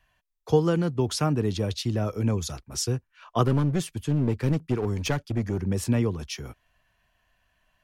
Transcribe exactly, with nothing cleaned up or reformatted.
Kollarını doksan derece açıyla öne uzatması, adamın büsbütün mekanik bir oyuncak gibi görünmesine yol açıyor.